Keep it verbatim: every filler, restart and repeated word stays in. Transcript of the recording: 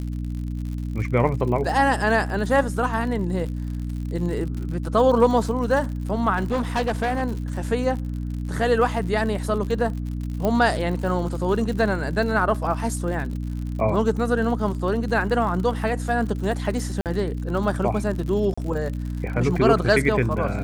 مش بيعرفوا يطلعوه. لا انا انا انا شايف الصراحه يعني ان ان بالتطور اللي هم وصلوا له ده فهم عندهم حاجه فعلا خفيه تخلي الواحد يعني يحصل له كده. هم يعني كانوا متطورين جدا، انا ده اللي انا اعرفه او حاسه يعني من وجهه نظري ان هم كانوا متطورين جدا عندنا وعندهم حاجات فعلا تقنيات حديثه شبه ديت ان هم يخلوك مثلا تدوخ ومش مجرد غاز كده وخلاص.